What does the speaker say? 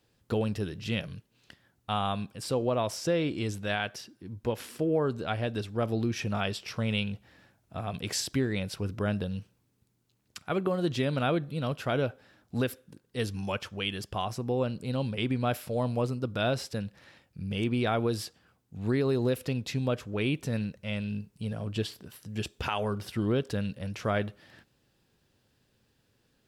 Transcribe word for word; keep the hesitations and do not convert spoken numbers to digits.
going to the gym. Um, so what I'll say is that before I had this revolutionized training um, experience with Brendan, I would go into the gym and I would, you know, try to lift as much weight as possible. And, you know, maybe my form wasn't the best, and maybe I was really lifting too much weight and, and, you know, just, just powered through it and, and tried